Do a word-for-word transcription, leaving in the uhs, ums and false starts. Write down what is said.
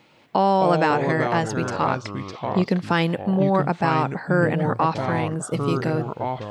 all, all about her, about as, her we as we talk. You can find more you can about find her and her offerings if you go